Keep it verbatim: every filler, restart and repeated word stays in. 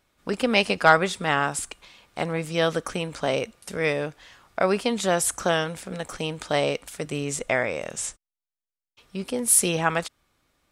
We can make a garbage mask and reveal the clean plate through, or we can just clone from the clean plate for these areas. You can see how much